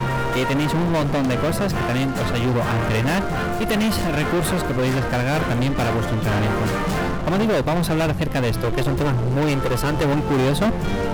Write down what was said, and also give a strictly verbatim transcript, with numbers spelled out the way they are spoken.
Eh, tenéis un montón de cosas que también os ayudo a entrenar y tenéis recursos que podéis descargar también para vuestro entrenamiento. Como digo, vamos a hablar acerca de esto, que es un tema muy interesante, muy curioso,